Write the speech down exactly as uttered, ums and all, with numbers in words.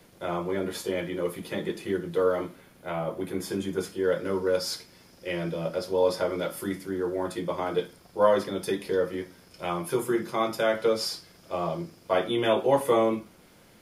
Um, we understand, you know, if you can't get here to Durham, uh, we can send you this gear at no risk, and uh, as well as having that free three-year warranty behind it. We're always going to take care of you. Um, feel free to contact us um, by email or phone.